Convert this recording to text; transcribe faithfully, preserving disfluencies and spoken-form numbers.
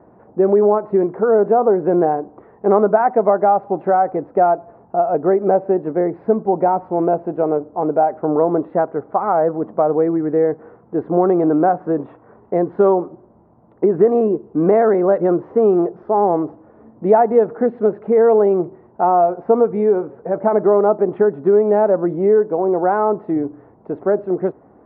then we want to encourage others in that. And on the back of our gospel tract, it's got a great message, a very simple gospel message on the on the back from Romans chapter five, which, by the way, we were there this morning in the message. And so, is any merry, let him sing psalms. The idea of Christmas caroling, uh, some of you have, have kind of grown up in church doing that every year, going around to, to spread some Christmas.